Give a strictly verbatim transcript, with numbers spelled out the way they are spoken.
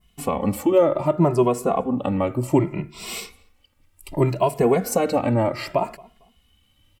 Und früher hat man sowas da ab und an mal gefunden. Und auf der Webseite einer Sparkasse